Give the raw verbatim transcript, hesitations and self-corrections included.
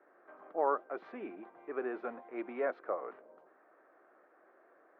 or a C if it is an A B S code.